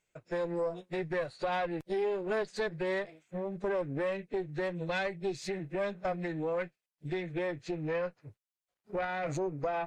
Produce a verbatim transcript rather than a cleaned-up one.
pelo aniversário e receber um presente de mais de cinquenta milhões de investimento para ajudar